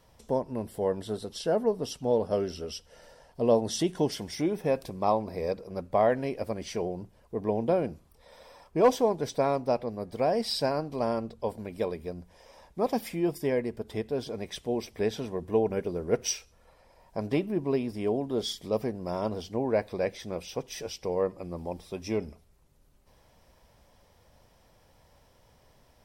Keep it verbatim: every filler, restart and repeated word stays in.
Bunting informs us that several of the small houses along the seacoast from Shrewshead to Mallinhead and the barony of Inishowen were blown down. We also understand that on the dry sand land of McGilligan, not a few of the early potatoes in exposed places were blown out of their roots. Indeed, we believe the oldest living man has no recollection of such a storm in the month of June.